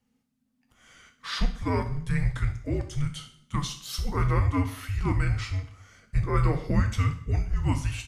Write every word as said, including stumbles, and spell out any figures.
Schubladendenken ordnet das Zueinander vieler Menschen in einer heute unübersichtlichen